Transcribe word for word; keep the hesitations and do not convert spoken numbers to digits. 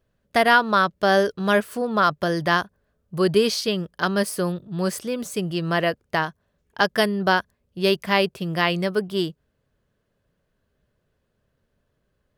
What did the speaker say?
ꯇꯔꯥꯃꯥꯄꯜ ꯃꯔꯐꯨꯃꯥꯄꯜꯗ ꯕꯨꯗꯙꯤꯁꯠꯁꯤꯡ ꯑꯃꯁꯨꯡ ꯃꯨꯁꯂꯤꯝꯁꯤꯡꯒꯤ ꯃꯔꯛꯇ ꯑꯀꯟꯕ ꯌꯩꯈꯥꯏ ꯊꯤꯟꯒꯥꯏꯅꯕꯒꯤ